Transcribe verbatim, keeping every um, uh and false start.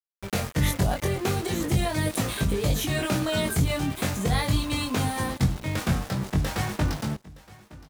Что ты будешь делать вечером этим? Зови меня.